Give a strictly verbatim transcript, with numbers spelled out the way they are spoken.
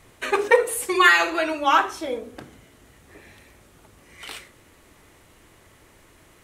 Smile when watching.